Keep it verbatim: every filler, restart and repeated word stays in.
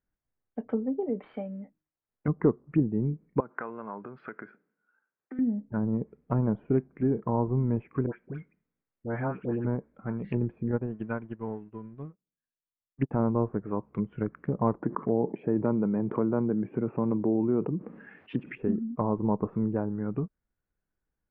Sakızlı gibi bir şey mi? Yok yok, bildiğin bakkaldan aldığın sakız. Hmm. Yani aynen, sürekli ağzımı meşgul ettim. Ve her elime, hani elim sigaraya gider gibi olduğunda bir tane daha sakız attım sürekli. Artık o şeyden de, mentolden de bir süre sonra boğuluyordum. Hiçbir Hı şey hı. ağzıma atasım gelmiyordu.